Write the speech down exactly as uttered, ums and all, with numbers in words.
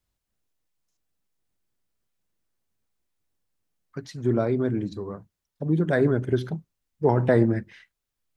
अच्छा, जुलाई में रिलीज होगा। अभी तो टाइम है फिर उसका, बहुत टाइम है।